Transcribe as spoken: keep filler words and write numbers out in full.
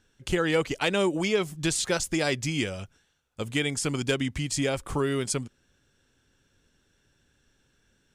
Karaoke. I know we have discussed the idea of getting some of the W P T F crew and some